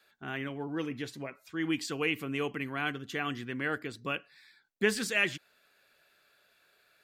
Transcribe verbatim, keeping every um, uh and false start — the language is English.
Uh, you know, we're really just, what, three weeks away from the opening round of the Challenge of the Americas. But business as